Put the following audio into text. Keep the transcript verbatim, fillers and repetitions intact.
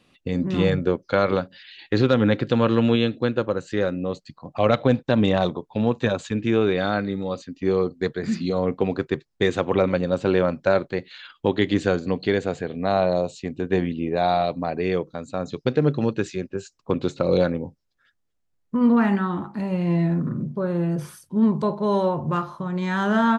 No. Entiendo, Carla. Eso también hay que tomarlo muy en cuenta para ese diagnóstico. Ahora cuéntame algo, ¿cómo te has sentido de ánimo? ¿Has sentido depresión? ¿Cómo que te pesa por las mañanas al levantarte? ¿O que quizás no quieres hacer nada? ¿Sientes debilidad, mareo, cansancio? Cuéntame cómo te sientes con tu estado de ánimo. Bueno, eh, pues un poco bajoneada